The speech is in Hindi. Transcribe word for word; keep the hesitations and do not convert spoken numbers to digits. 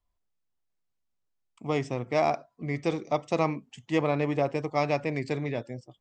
वही सर, क्या नेचर, अब सर हम छुट्टियां बनाने भी जाते हैं तो कहाँ जाते हैं, नेचर में जाते हैं सर।